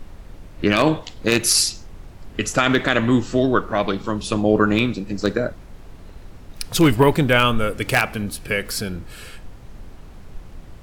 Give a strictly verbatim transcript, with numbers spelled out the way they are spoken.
you know, it's it's time to kind of move forward probably from some older names and things like that. So we've broken down the, the captain's picks, and